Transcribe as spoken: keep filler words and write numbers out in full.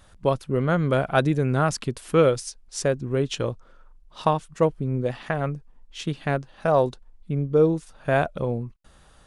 "But remember, I didn't ask it first," said Rachel, half dropping the hand she had held in both her own.